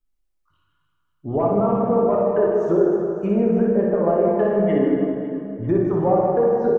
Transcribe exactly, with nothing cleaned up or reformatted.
One of the vertex is at right angle. This vertex